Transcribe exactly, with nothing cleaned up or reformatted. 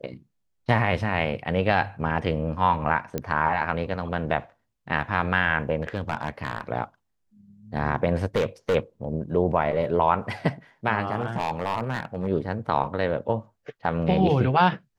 ใช่ใช่อันนี้ก็มาถึงห้องละสุดท้ายละคราวนี้ก็ต้องเป็นแบบอ่าผ้าม่านเป็นเครื่องปรับอากาศแล้วอ่าเป็นสเต็ปสเต็ปผมดูบ่อยเลยร้อน อ๋ บ้านชั้นสอองร้อนมากผมอยู่ชั้นสองก็เลยแบบโอ้ทำโอ้ไงดี หรือว่า